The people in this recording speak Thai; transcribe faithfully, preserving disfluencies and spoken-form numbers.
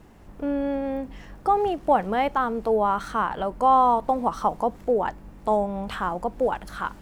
อืมก็มีปวดเมื่อยตามตัวค่ะแล้วก็ตรงหัวเข่าก็ปวดตรงเท้าก็ปวดค่ะ